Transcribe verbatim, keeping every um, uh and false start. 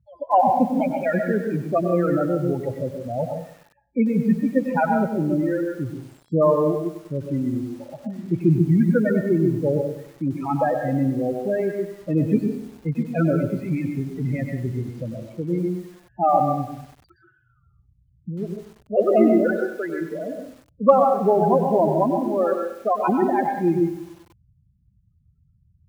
all different characters in some way or another will get as well. It is just because having a familiar is so freaking useful. It can do so many things both in combat and in roleplay, and it just, it just, I don't know, it just enhances, enhances the game so much for me. Um, what would be worse for you guys? Well, well, hold on, one more. So I'm going to actually